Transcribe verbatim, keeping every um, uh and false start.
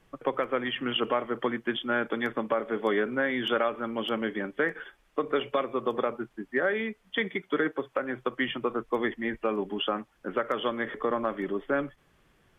Pokazaliśmy, że barwy polityczne to nie są barwy wojenne i że razem możemy więcej. To też bardzo dobra decyzja i dzięki której powstanie sto pięćdziesiąt dodatkowych miejsc dla Lubuszan zakażonych koronawirusem.